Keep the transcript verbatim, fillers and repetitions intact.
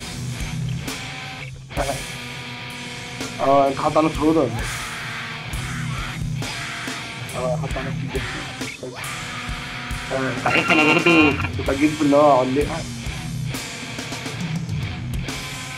اه انت حاطط على فرودة ولا ايه؟ اه حاطط على فرودة. انت عارف انا برضه كنت بجيب اللي هو علقها